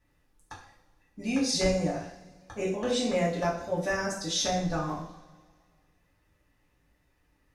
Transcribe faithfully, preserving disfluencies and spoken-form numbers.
Liu Zhenya est originaire de la province de Shandong.